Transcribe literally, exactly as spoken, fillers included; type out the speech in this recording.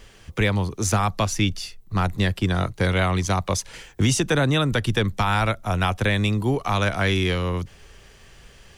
priamo zápasiť, mať nejaký na ten reálny zápas. Vy ste teda nielen taký ten pár na tréningu, ale aj